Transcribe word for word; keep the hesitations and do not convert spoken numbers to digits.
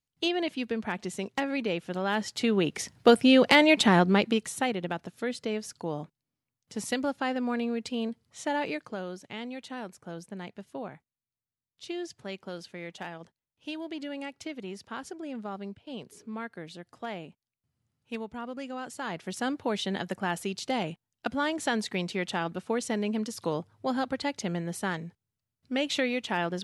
Even if you've been practicing every day for the last two weeks, both you and your child might be excited about the first day of school. To simplify the morning routine, set out your clothes and your child's clothes the night before. Choose play clothes for your child. He will be doing activities possibly involving paints, markers, or clay. He will probably go outside for some portion of the class each day. Applying sunscreen to your child before sending him to school will help protect him in the sun. Make sure your child is